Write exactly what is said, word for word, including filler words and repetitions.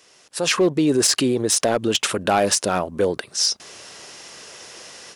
Such will be the scheme established for diastyle buildings.